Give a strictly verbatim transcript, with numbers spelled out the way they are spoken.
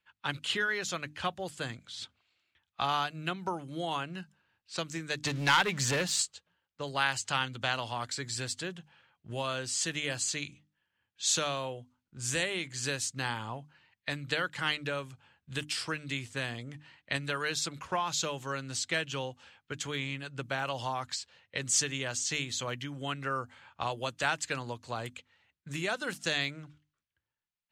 I'm curious on a couple things. Uh, number one, something that did not exist the last time the Battlehawks existed was City S C. So they exist now, and they're kind of the trendy thing, and there is some crossover in the schedule between the Battlehawks and City S C. So I do wonder uh, what that's going to look like. The other thing,